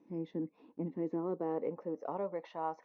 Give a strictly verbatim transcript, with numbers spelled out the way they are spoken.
in Faizalabad includes auto rickshaws,